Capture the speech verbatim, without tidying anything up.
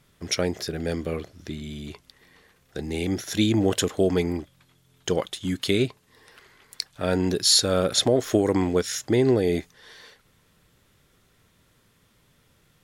I'm trying to remember the the name, three motorhoming dot U K, and it's a small forum with mainly